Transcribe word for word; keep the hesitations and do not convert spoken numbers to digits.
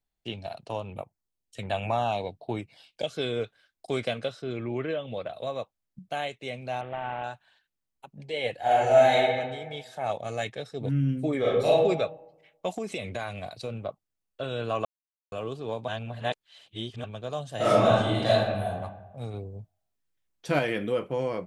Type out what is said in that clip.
จริงอะต้นแบบเสียงดังมากแบบคุยก็คือคุยกันก็คือรู้เรื่องหมดอะว่าแบบใต้เตียงดาราอัปเดตอะไรวันนี้มีข่าวอะไรก็คือแบบอืมคุยแบบเขาคุยแบบเขาคุยเสียงดังอะจนแบบเออเราเรารู้สึกว่าบางมาได้อีกมันมันก็ต้องใช้สมาธิกันนะเนาะเออ ใช่เห็นด้วยเพราะว่า